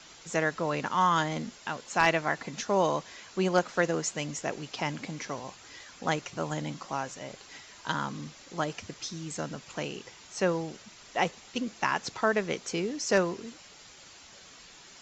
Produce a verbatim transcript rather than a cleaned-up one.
that are going on outside of our control, we look for those things that we can control, like the linen closet, um, like the peas on the plate. So I think that's part of it too. So